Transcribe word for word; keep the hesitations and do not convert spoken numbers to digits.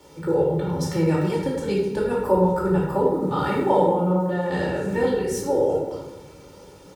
igår och så tänkte jag, jag vet inte riktigt om jag kommer kunna komma imorgon, om det är väldigt svårt.